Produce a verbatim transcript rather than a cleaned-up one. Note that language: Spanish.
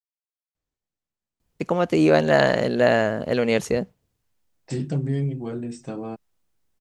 ¿Y cómo te iba en la, en la, en la universidad? Sí, también igual estaba.